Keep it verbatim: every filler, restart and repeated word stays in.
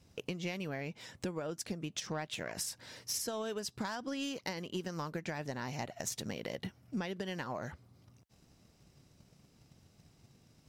in January, the roads can be treacherous. So it was probably an even longer drive than I had estimated. Might have been an hour.